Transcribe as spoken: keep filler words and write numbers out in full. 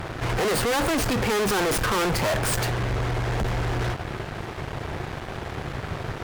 and its reference depends on its context.